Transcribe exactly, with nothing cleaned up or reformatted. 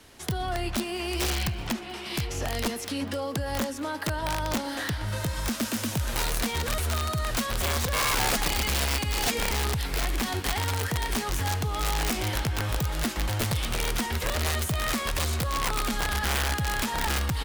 Стойкий советский долго размокал. Стену снова потяжелел, когда ты уходил в забой. И так трудно вся эта школа.